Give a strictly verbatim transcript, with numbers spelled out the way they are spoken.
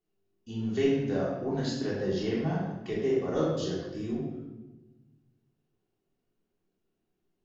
Inventa un estratagema que té per objectiu